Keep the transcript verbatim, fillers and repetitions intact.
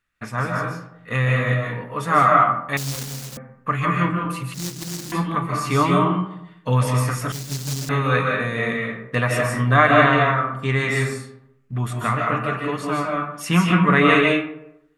¿sabes? Eh, o sea, eh, por ejemplo, si tienes una profesión o si estás saliendo de, de- de la secundaria, quieres buscar cualquier cosa, siempre por ahí hay